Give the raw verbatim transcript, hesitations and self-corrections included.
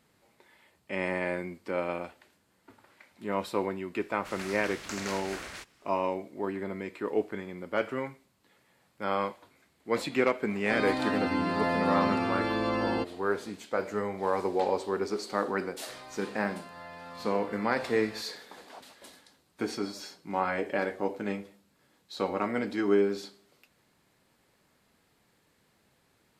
And uh, you know, so when you get down from the attic, you know uh, where you're going to make your opening in the bedroom. Now, once you get up in the attic, you're going to be looking around and like, oh, where's each bedroom? Where are the walls? Where does it start? Where does it end? So in my case, this is my attic opening. So what I'm going to do is